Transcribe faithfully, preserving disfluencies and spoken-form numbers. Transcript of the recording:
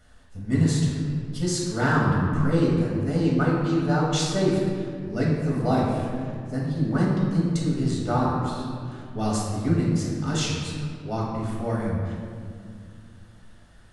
The minister kissed ground and prayed that they might be vouchsafed length of life. Then he went into his daughters, whilst the eunuchs and ushers walked before him.